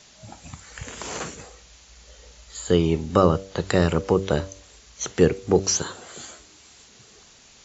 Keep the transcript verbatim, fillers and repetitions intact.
Заебала такая работа Сбербокса.